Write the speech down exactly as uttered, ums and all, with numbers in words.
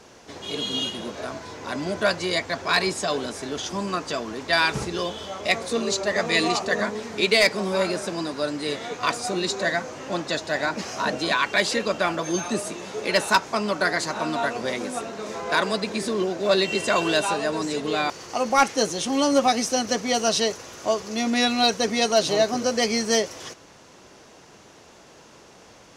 এরকম বিক্রি করতাম। আর মোটা যে একটা পারি চাউল ছিল সন্না চাউল, এটা আর ছিল একচল্লিশ টাকা বিয়াল্লিশ টাকা, এটা এখন হয়ে গেছে মনে করেন যে আটচল্লিশ টাকা পঞ্চাশ টাকা। আর যে আঠাইশের কথা আমরা বলতেছি এটা ছাপ্পান্ন টাকা সাতান্ন টাকা হয়ে গেছে। তার মধ্যে কিছু লো কোয়ালিটি চাউল আছে যেমন এগুলা আরও বাড়তেছে। শুনলাম যে পাকিস্তানেতে পেঁয়াজ আসে, নিউ মিয়ানমারেতে পেঁয়াজ আসে, এখন তো দেখি যে